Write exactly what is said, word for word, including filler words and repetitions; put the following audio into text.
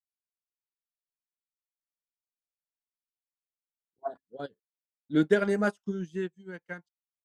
Ouais, ouais. Le dernier match que j'ai vu avec un